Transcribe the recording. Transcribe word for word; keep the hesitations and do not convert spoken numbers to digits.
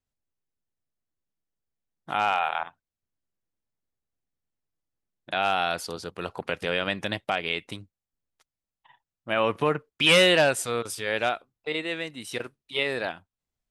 Ah, ah, socio, pues los convertí obviamente en espagueti. Me voy por piedra, socio. Era P de bendición piedra.